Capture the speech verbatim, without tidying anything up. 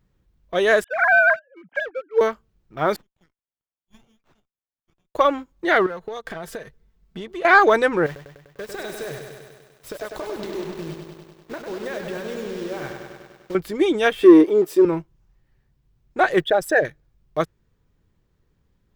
ɔyɛɛ sɛ dodoɔ nanso kɔm ne awerɛhoɔ kaa sɛ biribiara wɔ ne mmerɛ ɛsiane sɛ sɛ ɛkɔm de obi na onya aduane nyinaa a ontumi nyɛ hwee nti no na etwa sɛ